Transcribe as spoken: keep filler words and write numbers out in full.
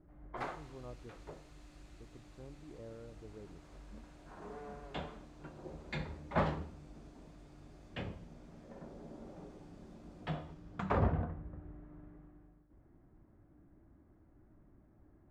Actions were not different. They confirmed the error of the radio